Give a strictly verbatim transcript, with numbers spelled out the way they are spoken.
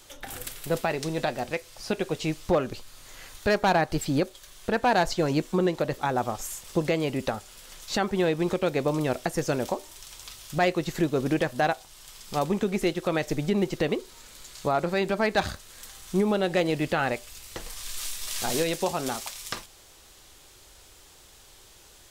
de pare bu ñu daggat rek sotti ko ci poêle bi préparatifs yi yëpp préparation yëpp mën nañ ko def à l'avance pour gagner du temps champignons yi bu ñu ko toggee ba mu ñor assaisonné ko bàyyi ko ci frigo bi du def dara waaw bu ñu ko gisee ci commerce bi jënd ci tamit waaw dafay dafay tax ñu mën a gagner du temps rek waaw yooyu yëpp waxoon naa ko